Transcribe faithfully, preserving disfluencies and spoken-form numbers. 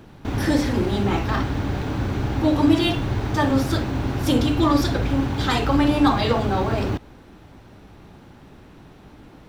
คือถึงมีแม็กอะกูก็ไม่ได้จะรู้สึกสิ่งที่กูรู้สึกกับพี่ไทยก็ไม่ได้น้อยลงนะเว้ย